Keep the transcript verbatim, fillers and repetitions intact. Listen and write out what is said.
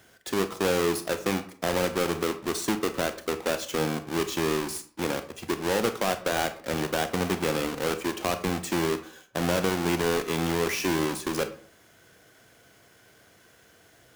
to a close, I think I want to go to the, the super practical question, which is, you know, if you could roll the clock back and you're back in the beginning, or if you're talking to another leader in your shoes who's like,